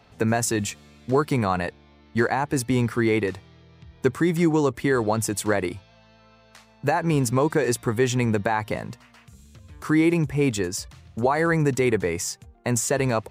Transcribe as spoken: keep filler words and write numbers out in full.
The message, "Working on it. Your app is being created." The preview will appear once it's ready. That means Mocha is provisioning the backend, creating pages, wiring the database, and setting up